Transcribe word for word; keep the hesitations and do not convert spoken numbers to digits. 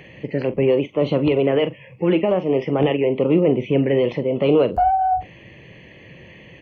Citas del periodista Xavier Benader, publicadas en el semanario Interviú en diciembre del setenta y nueve.